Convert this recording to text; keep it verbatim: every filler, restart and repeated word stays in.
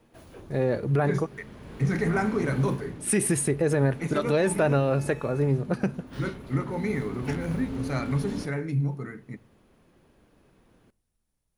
Eh, blanco. Es, ese que es blanco y grandote. Sí, sí, sí, ese mero. Ese Lo lo he comido, tuéstano seco, así mismo. lo he, lo he comido, lo he comido es rico. O sea, no sé si será el mismo, pero en,